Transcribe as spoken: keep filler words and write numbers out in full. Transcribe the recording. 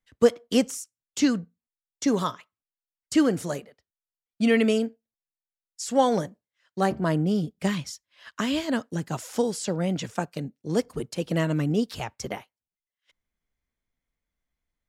but it's too, too high, too inflated. You know what I mean? Swollen, like my knee. Guys, I had a, like a full syringe of fucking liquid taken out of my kneecap today.